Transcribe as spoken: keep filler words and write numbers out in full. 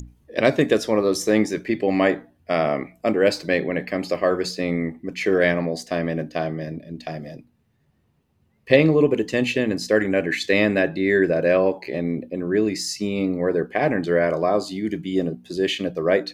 And I think that's one of those things that people might um, underestimate when it comes to harvesting mature animals time in and time in and time in. Paying a little bit of attention and starting to understand that deer, that elk, and, and really seeing where their patterns are at allows you to be in a position at the right